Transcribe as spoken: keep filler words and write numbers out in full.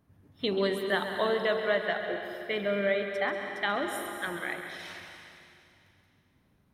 He was the older brother of fellow writer Charles Amrach.